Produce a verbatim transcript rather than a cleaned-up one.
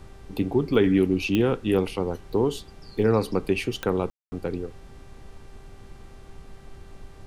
En contingut, la ideologia i els redactors eren els mateixos que en la anterior.